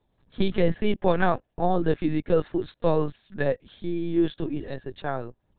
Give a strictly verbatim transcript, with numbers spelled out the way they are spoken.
he can still point out all the physical food stalls that he used to eat as a child.